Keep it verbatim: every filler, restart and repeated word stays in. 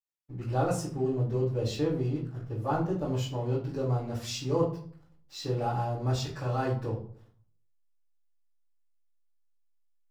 בגלל הסיפור עם הדוד והשבי, את הבנת את המשמעויות גם הנפשיות של מה שקרה איתו.